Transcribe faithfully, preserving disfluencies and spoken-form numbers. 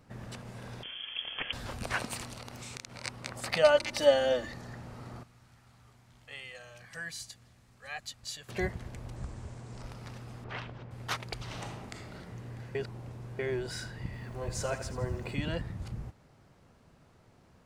It's got uh, a uh, Hurst ratchet shifter. Here's my Saxon Martin Cuda.